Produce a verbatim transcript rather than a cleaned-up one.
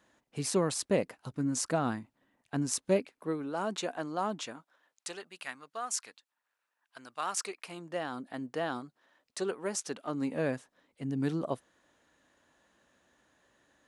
He saw a speck up in the sky, and the speck grew larger and larger till it became a basket. And the basket came down and down till it rested on the earth in the middle of